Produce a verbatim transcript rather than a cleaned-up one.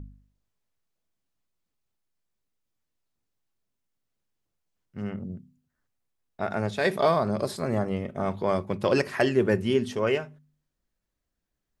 مم. انا شايف اه انا اصلا يعني أنا كنت اقول لك حل بديل شويه.